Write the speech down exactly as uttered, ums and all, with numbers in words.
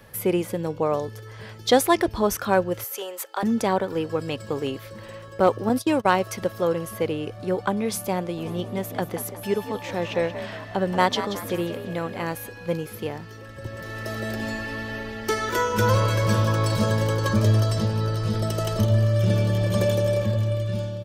cities in the world. Just like a postcard with scenes undoubtedly were make-believe. But once you arrive to the floating city, you'll understand the uniqueness of this beautiful treasure of a magical city known as Venetia.